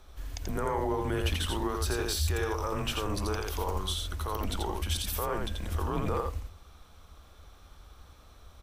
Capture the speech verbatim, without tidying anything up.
And now our world matrix will rotate, scale and translate for us according to what we've just defined. And if I run that,